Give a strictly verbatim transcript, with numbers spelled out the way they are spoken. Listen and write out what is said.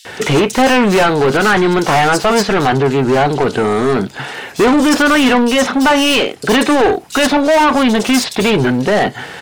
데이터를 위한 거든 아니면 다양한 서비스를 만들기 위한 거든 외국에서는 이런 게 상당히 그래도 꽤 성공하고 있는 케이스들이 있는데